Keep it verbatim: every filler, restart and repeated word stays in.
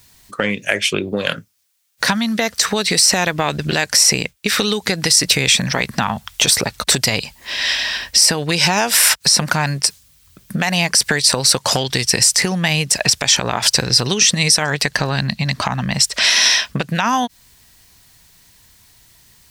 Ukraine actually win. Coming back to what you said about the Black Sea, if we look at the situation right now, just like today, so we have some kind, many experts also called it a stalemate, especially after the Zaluzhnyi's article in, in Economist. But now